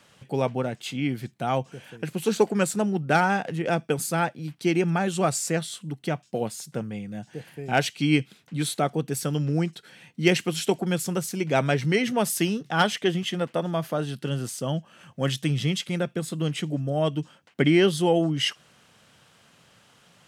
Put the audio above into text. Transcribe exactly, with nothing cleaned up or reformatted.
colaborativo e tal. Perfeito. As pessoas estão começando a mudar, a pensar e querer mais o acesso do que a posse também, né? Perfeito. Acho que isso está acontecendo muito e as pessoas estão começando a se ligar, mas mesmo assim, acho que a gente ainda está numa fase de transição onde tem gente que ainda pensa do antigo modo, preso aos